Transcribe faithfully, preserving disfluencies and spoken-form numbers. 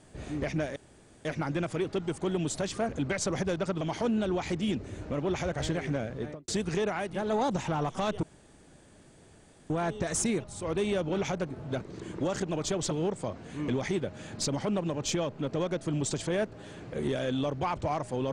احنا احنا عندنا فريق طبي في كل مستشفى، البعثه الوحيده اللي دخلت طمحنا الوحيدين، وانا بقول لحضرتك عشان احنا تنسيق غير عادي. لا واضح العلاقات والتاثير. السعوديه بقول لحضرتك ده واخد نبطشيه وصل الغرفه الوحيده، سمحوا لنا بنبطشيات نتواجد في المستشفيات الاربعه بتوع عرفه